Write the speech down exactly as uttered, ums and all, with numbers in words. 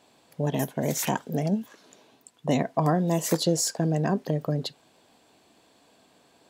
whatever is happening. There are messages coming up. They're going to